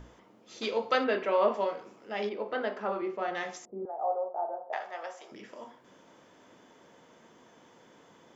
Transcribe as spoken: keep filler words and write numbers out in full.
he open the drawer for like he open the cupboard before and I've seen like all those other that I've never seen before